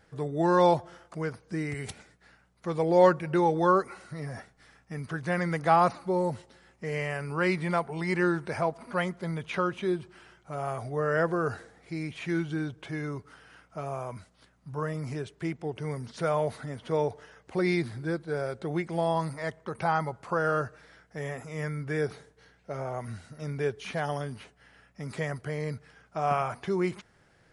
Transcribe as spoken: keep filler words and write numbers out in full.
the world with the for the Lord to do a work in presenting the gospel and raising up leaders to help strengthen the churches uh, wherever He chooses to um, bring His people to Himself. And so please, this, uh, it's a week-long extra time of prayer in, in this um, in this challenge and campaign. Uh, two weeks